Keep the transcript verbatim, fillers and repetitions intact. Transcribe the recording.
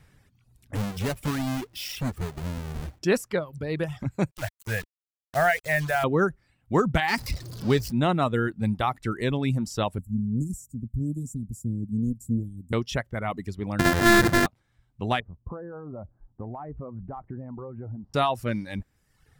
and Jeffrey Schieferman. Disco, baby. That's it. All right, and uh, we're we're back with none other than Doctor Italy himself. If you missed the previous episode, you need to uh, go check that out because we learned about the life of prayer, the, the life of Doctor D'Ambrosio himself, and, and